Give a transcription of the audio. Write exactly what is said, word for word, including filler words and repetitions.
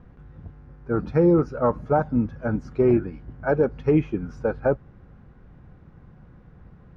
Their tails are flattened and scaly, adaptations that help